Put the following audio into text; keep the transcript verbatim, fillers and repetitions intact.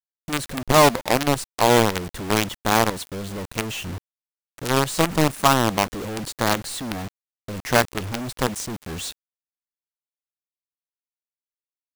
He was compelled almost hourly to wage battles for his location, for there was something fine about the old stag sumac that attracted homestead seekers.